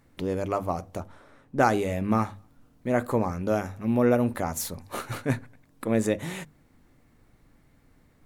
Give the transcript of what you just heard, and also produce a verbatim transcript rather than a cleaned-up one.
devi averla fatta. Dai Emma, mi raccomando, eh, non mollare un cazzo. Come se